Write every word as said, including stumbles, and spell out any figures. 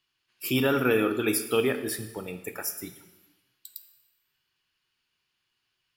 Gira alrededor de la historia de su imponente castillo.